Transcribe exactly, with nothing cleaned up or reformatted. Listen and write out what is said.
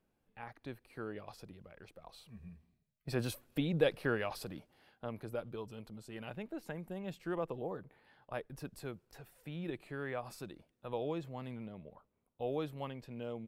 active curiosity about your spouse. Mm-hmm. He said, just feed that curiosity, because um, that builds intimacy. And I think the same thing is true about the Lord. Like to, to, to feed a curiosity of always wanting to know more, always wanting to know